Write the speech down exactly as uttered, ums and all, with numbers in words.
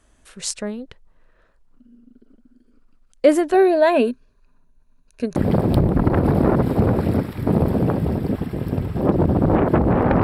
restraint. Is it very late? Continue.